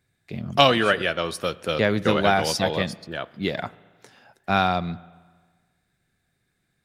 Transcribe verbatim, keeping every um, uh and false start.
game. I'm oh, you're sure. right. Yeah, that was the, the yeah, it was the last second. Yeah, yeah. Um,